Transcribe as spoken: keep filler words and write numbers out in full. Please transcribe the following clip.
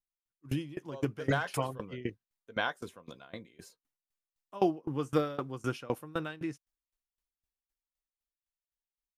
Like well, the big the Max from the, the Max is from the nineties. Oh, was the was the show from the nineties?